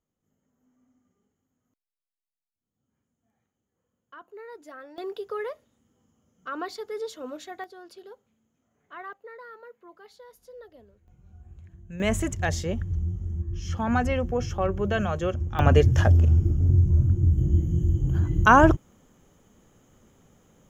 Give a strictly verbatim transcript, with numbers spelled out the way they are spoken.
আপনারা জানলেন কি করে আমার সাথে যে সমস্যাটা চলছিল? আর আপনারা আমার প্রকাশ্যে আসছেন না কেন? মেসেজ আসে, সমাজের উপর সর্বদা নজর আমাদের থাকে। আর